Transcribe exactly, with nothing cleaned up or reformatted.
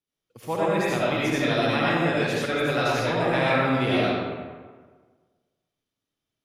Foren establits en l'Alemanya després de la Segona Guerra Mundial.